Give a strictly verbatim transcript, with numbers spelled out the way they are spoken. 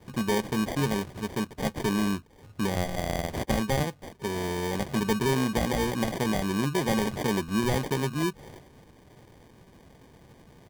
עשיתי בעצם שיר אני חושב שהם קצת שונים מהסטנדרט. אנחנו מדברים גם על מה שהם מאמינים בו, גם על איך שהם הגיעו לאן שהם הגיעו.